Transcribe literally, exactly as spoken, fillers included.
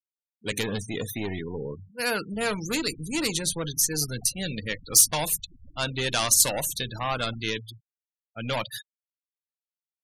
Like an ethereal orb. No, no, really, really just what it says on the tin, Hector. Soft undead are soft, and hard undead are not.